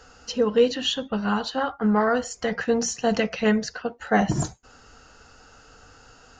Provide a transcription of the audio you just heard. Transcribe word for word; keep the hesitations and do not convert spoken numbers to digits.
Theoretische Berater und Morris der Künstler der Kelmscott Press.